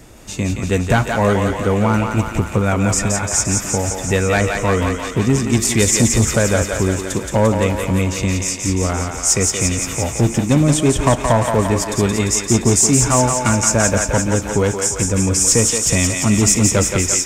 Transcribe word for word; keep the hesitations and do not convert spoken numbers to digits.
The dark orange, the one with popular Muslim accent for the light orange. So this gives you a simplified approach to all the information you are searching for. So to demonstrate how powerful this tool is, you could see how Answer the Public works with the most search term on this interface.